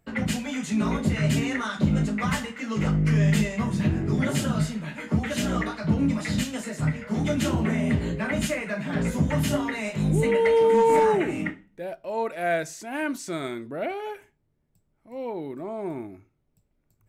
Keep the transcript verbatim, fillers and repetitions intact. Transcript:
품이 유진 언제 해 막히면 저 빨리 길로 엮여 노자 눌렀어 신발 구겼어 바깥 공기만 신경 세상 구경 좀 해 나는 재단할 수 없어 내 인생을 내 That old ass Samsung, bruh. Hold on.